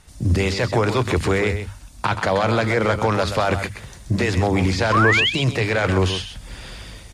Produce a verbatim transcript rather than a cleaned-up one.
de ese acuerdo que fue acabar la guerra con las FARC, desmovilizarlos, integrarlos